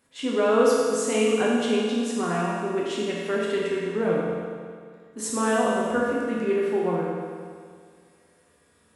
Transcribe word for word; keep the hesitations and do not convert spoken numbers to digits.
She rose with the same unchanging smile with which she had first entered the room, the smile of a perfectly beautiful woman.